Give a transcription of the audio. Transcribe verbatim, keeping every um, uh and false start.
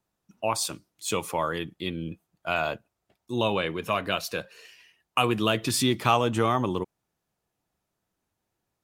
awesome so far in, in uh, low A with Augusta. I would like to see a college arm a little